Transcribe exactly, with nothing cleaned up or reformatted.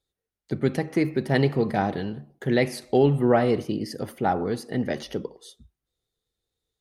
The Protective Botanical Garden collects all varieties of flowers and vegetables.